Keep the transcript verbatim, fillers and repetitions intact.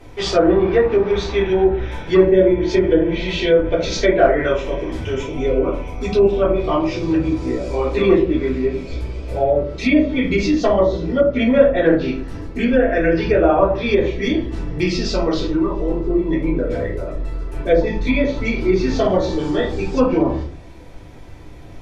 सर्वे नहीं किया क्योंकि उसके जो ये थे अभी से पच्चीस का टारगेट है उसका जो उसको दिया हुआ, ये तो उसका अभी काम शुरू नहीं किया। और थ्री एच पी के लिए और three H P DC submersible में प्रीमियर एनर्जी प्रीमियर एनर्जी के अलावा three H P DC submersible में और कोई नहीं लगाएगा। ऐसे three H P AC submersible में इको जोन